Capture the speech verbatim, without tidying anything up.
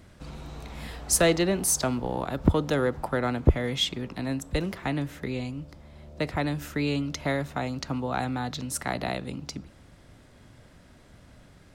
So I didn't stumble. I pulled the ripcord on a parachute, and it's been kind of freeing. The kind of freeing, terrifying tumble I imagined skydiving to be.